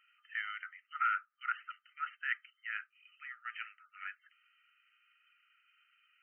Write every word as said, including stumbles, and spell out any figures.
Dude, I mean, what a, what a simplistic yet fully original design.